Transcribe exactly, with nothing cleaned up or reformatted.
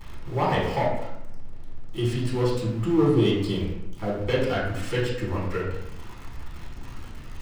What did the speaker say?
Why hop? If it was to do over again, I bet I could fetch two hundred.